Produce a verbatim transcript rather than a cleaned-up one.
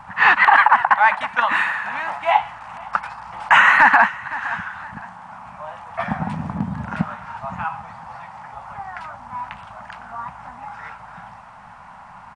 Alright, keep filming. Let's get.